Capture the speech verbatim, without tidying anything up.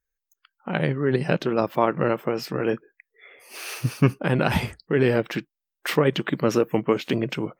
I really had to laugh hard when I first read it. And I really have to try to keep myself from bursting into